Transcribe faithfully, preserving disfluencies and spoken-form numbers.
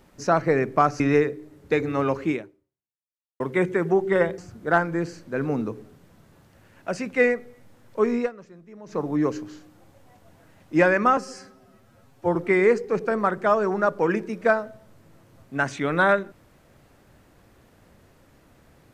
mensaje de paz y de tecnología, porque este buque es grandes del mundo. Así que hoy día nos sentimos orgullosos. Y además, porque esto está enmarcado en una política nacional